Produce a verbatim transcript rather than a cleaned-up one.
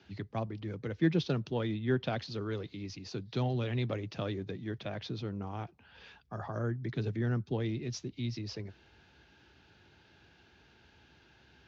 you could probably do it. But if you're just an employee, your taxes are really easy. So don't let anybody tell you that your taxes are not, are hard, because if you're an employee, it's the easiest thing.